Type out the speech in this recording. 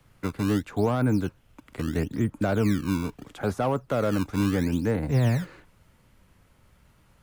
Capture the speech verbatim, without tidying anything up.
굉장히 좋아하는 듯 근데 나름 잘 싸웠다라는 분위기였는데 예.